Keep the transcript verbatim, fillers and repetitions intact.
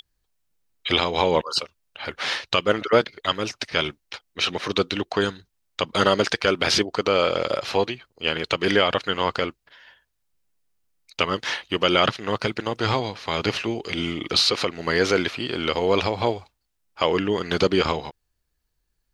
الهوهوة مثلا. حلو. طب انا دلوقتي عملت كلب، مش المفروض اديله قيم؟ طب انا عملت كلب هسيبه كده فاضي يعني؟ طب ايه اللي يعرفني ان هو كلب؟ تمام. يبقى اللي يعرفني ان هو كلب ان هو بيهوهو، فهضيف له ال- الصفة المميزة اللي فيه اللي هو الهوهوة. هقول له ان ده بيهوهو.